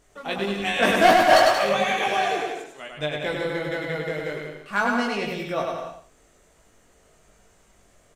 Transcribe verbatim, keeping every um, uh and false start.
I need. Right. There, go, go, go, go, go, go, go. How many have you got?